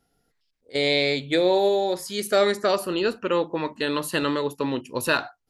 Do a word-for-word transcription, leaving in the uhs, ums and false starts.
Eh, yo sí he estado en Estados Unidos, pero como que no sé, no me gustó mucho. O sea,